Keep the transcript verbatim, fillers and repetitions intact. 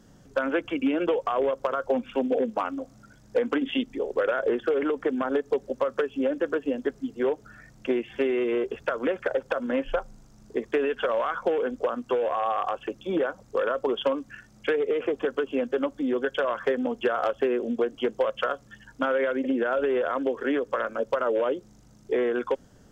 están requiriendo agua para consumo humano, en principio, ¿verdad? Eso es lo que más le preocupa al presidente. El presidente pidió que se establezca esta mesa este de trabajo en cuanto a, a sequía, ¿verdad? Porque son tres ejes que el presidente nos pidió que trabajemos ya hace un buen tiempo atrás: navegabilidad de ambos ríos, Paraná y Paraguay, el